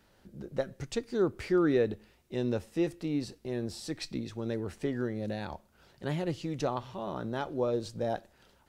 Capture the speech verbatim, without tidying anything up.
th that particular period in the fifties and sixties when they were figuring it out. And I had a huge aha, and that was that